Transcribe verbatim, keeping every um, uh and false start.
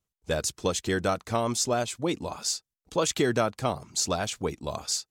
That's plushcare.com slash weight loss. plushcare.com slash weight loss.